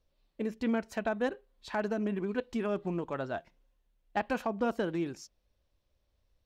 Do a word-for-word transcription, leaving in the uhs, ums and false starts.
ইনস্টিমেট সেটআপের ষাট হাজার মিনিট ভিউটা কীভাবে পূর্ণ করা যায়। একটা শব্দ আছে রিলস,